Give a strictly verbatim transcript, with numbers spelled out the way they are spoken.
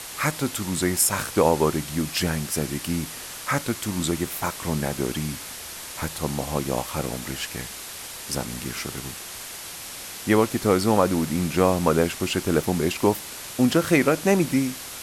حتی تو روزای سخت آوارگی و جنگ زدگی، حتی تو روزای فقر و نداری، حتی ماهای آخر عمرش که زمینگیر شده بود. یه بار که تازه اومده بود اینجا، مادرش پشت تلفن بهش گفت اونجا خیرات نمیدی؟